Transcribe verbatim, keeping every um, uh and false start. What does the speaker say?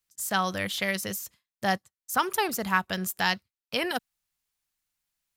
sell their shares is that sometimes it happens that in a